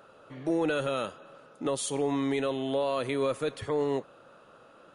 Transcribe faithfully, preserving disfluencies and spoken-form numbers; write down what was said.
يحبونها نصر من الله وفتح